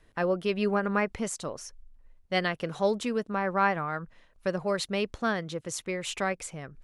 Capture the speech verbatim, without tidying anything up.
I will give you one of my pistols. Then I can hold you with my right arm, for the horse may plunge if a spear strikes him.